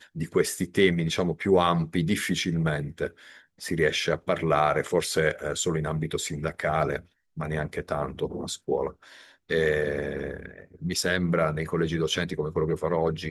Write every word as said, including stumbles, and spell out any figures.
di questi temi, diciamo, più ampi, difficilmente si riesce a parlare, forse eh, solo in ambito sindacale, ma neanche tanto come a scuola. E mi sembra nei collegi docenti come quello che farò oggi